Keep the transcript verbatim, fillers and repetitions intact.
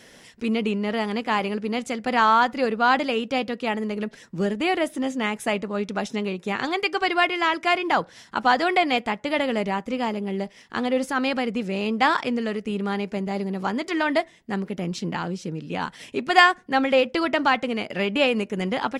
പിന്നെ ഡിന്നർ അങ്ങനെ കാര്യങ്ങൾ. പിന്നെ ചിലപ്പോൾ രാത്രി ഒരുപാട് ലേറ്റ് ആയിട്ടൊക്കെ ആണെന്നുണ്ടെങ്കിലും വെറുതെ ഒരു രസത്തിന് സ്നാക്സ് ആയിട്ട് പോയിട്ട് ഭക്ഷണം കഴിക്കുക, അങ്ങനത്തെ ഒക്കെ പരിപാടിയുള്ള ആൾക്കാരുണ്ടാവും. അപ്പോൾ അതുകൊണ്ട് തന്നെ തട്ടുകടകൾ രാത്രി കാലങ്ങളിൽ അങ്ങനെ ഒരു സമയപരിധി വേണ്ട എന്നുള്ളൊരു തീരുമാനം ഇപ്പം എന്തായാലും ഇങ്ങനെ വന്നിട്ടുള്ളതുകൊണ്ട് നമുക്ക് ടെൻഷൻ്റെ ആവശ്യമില്ല. ഇപ്പതാ നമ്മുടെ എട്ടുകൂട്ടം പാട്ട് ഇങ്ങനെ റെഡി ആയി നിൽക്കുന്നുണ്ട്. അപ്പോൾ